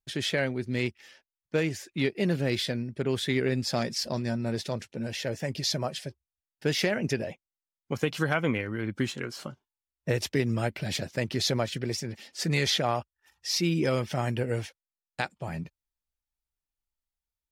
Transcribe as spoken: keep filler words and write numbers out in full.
for sharing with me both your innovation, but also your insights on the Unnoticed Entrepreneur Show. Thank you so much for, for sharing today. Well, thank you for having me. I really appreciate it. It was fun. It's been my pleasure. Thank you so much for listening. Sunir Shah, C E O and founder of AppBind.